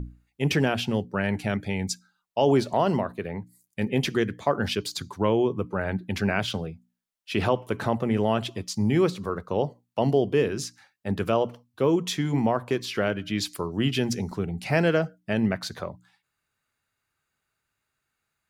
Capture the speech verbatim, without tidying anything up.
international brand campaigns, always-on marketing, and integrated partnerships to grow the brand internationally. She helped the company launch its newest vertical, Bumble Biz, and developed go-to-market strategies for regions including Canada and Mexico.